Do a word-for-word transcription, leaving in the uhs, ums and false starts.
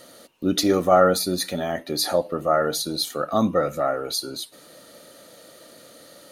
Luteoviruses can act as helper viruses for Umbra viruses.